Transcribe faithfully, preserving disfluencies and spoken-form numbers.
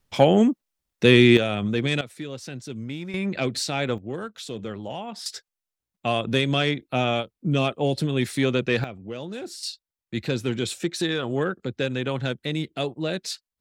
home. They um, they may not feel a sense of meaning outside of work, so they're lost. Uh, they might uh, not ultimately feel that they have wellness because they're just fixated on work, but then they don't have any outlet